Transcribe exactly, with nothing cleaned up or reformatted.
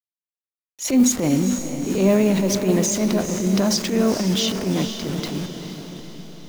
Since then, the area has been a centre of industrial and shipping activity.